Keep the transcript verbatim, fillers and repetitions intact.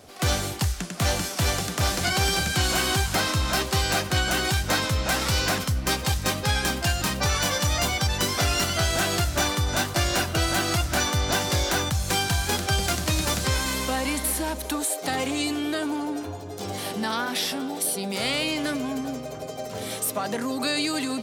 рецепту старинному, нашему семейному, с подругою любимой.